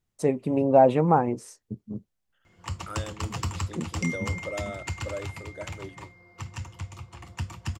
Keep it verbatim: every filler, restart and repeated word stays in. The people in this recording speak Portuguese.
sei o que me engaja mais. Ai, amigo, a gente tem que ir então pra, pra esse lugar mesmo.